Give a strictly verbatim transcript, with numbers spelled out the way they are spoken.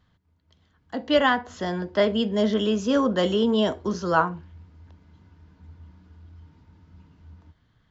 Операция на товидной железе, удаление узла.